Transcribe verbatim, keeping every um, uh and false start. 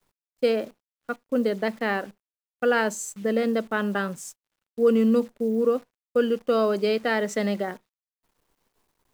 te hakkunde Dakar place de l'indépendance woni nokku wuro hollitowo jeytare Sénégal.